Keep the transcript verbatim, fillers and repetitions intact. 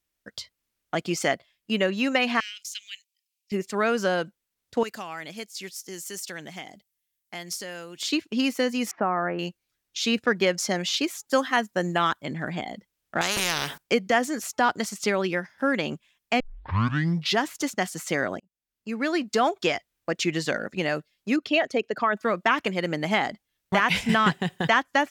Like you said, you know, you may have someone who throws a toy car and it hits your his sister in the head. And so she he says he's sorry. She forgives him. She still has the knot in her head, right? Yeah. It doesn't stop necessarily your hurting and hurting justice necessarily. You really don't get what you deserve. You know, you can't take the car and throw it back and hit him in the head. That's not, that's, that's